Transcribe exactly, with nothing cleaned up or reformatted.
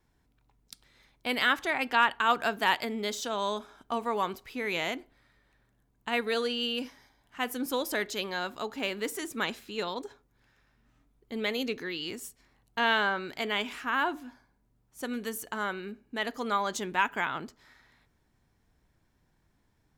And after I got out of that initial overwhelmed period, I really had some soul searching of, okay, this is my field in many degrees. Um, and I have some of this um, medical knowledge and background.